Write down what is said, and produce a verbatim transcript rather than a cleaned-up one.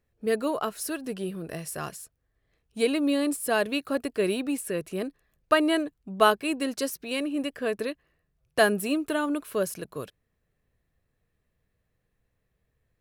مےٚ گوٚو افسردگی ہنٛد احساس ییٚلہ میٲنۍ ساروٕے کھۄتہٕ قریبی سٲتھین پننین باقٕے دلچسپین ہٕنٛد خٲطرٕ تنظیم ترٛاونک فٲصلہٕ کوٚر۔